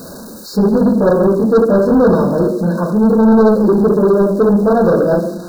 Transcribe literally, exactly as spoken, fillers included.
সেটি পরবর্তীতে পছন্দ না হয়, মানে আপনি যদি মনে করেন এদিকে পরিবর্তন করা দরকার,